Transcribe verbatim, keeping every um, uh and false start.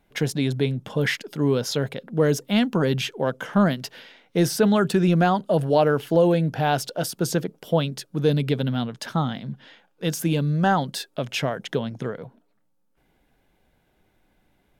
electricity is being pushed through a circuit, whereas amperage, or current, is similar to the amount of water flowing past a specific point within a given amount of time. It's the amount of charge going through.